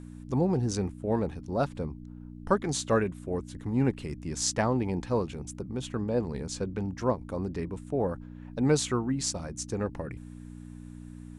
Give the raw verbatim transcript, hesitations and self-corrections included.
The moment his informant had left him, Perkins started forth to communicate the astounding intelligence that Mister Manlius had been drunk on the day before at Mister Reeside's dinner party.